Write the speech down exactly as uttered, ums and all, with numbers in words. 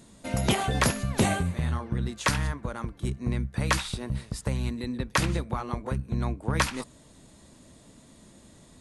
Man, I'm really trying, but I'm getting impatient. Staying independent while I'm waiting on greatness.